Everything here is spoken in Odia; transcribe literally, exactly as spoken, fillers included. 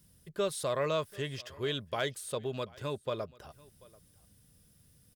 ଏକ ସରଳ ଫିକ୍ସଡ୍ ହ୍ୱିଲ୍ ବାଇକ୍ସ ସବୁ ମଧ୍ୟ ଉପଲବ୍ଧ ।